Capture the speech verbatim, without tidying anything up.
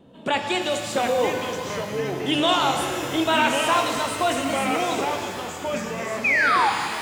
Para que Deus te chamou? E nós, embaraçados nas coisas desse mundo,